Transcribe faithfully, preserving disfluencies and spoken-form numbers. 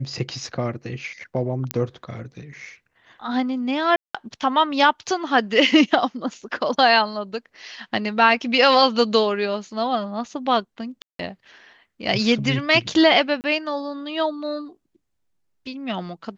sekiz kardeş. Babam dört kardeş. Hani ne ara tamam yaptın hadi yapması kolay anladık. Hani belki bir avazda doğuruyorsun ama nasıl baktın ki? Ya Nasıl büyüttün? yedirmekle ebeveyn olunuyor mu bilmiyorum o kadar